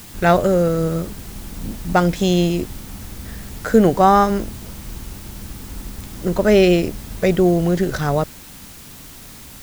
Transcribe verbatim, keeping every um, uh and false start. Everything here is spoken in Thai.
แล้วเออบางทีคือหนูก็หนูก็ไปไปดูมือถือเขาว่า